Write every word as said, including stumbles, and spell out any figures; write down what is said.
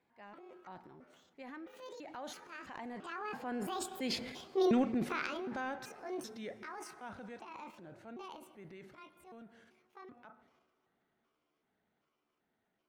Ordnung. Wir haben für die Aussprache eine Dauer von sechzig Minuten vereinbart und die Aussprache wird eröffnet von der S P D-Fraktion vom Ab